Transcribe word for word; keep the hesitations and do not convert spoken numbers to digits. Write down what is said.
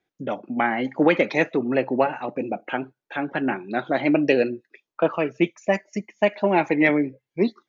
ดอกไม้กูว่าอย่าแค่ซุ้มเลยกูว่าเอาเป็นแบบทั้งทั้งผนังนะแล้วให้มันเดินค่อยๆซิกแซกซิกแซกเข้ามาเป็นไงมึงเฮ้ย